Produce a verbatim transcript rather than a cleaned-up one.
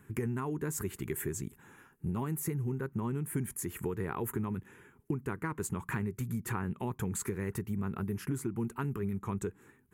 Genau das Richtige für sie. neunzehnhundertneunundfünfzig wurde er aufgenommen, und da gab es noch keine digitalen Ortungsgeräte, die man an den Schlüsselbund anbringen konnte.